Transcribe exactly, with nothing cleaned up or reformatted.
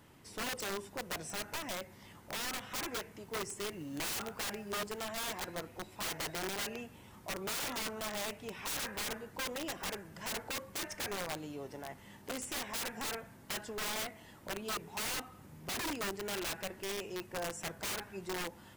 सोच है उसको दर्शाता है और हर व्यक्ति को इससे लाभकारी योजना है, हर वर्ग को फायदा देने वाली, और मेरा मानना है कि हर वर्ग को नहीं हर घर को टच करने वाली योजना है। तो इससे हर घर टच हुआ है और ये बहुत बड़ी योजना ला करके एक सरकार की जो